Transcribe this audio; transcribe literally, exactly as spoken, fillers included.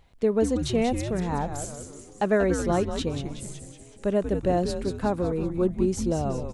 There was a chance, perhaps, a very slight chance, but at the best recovery would be slow.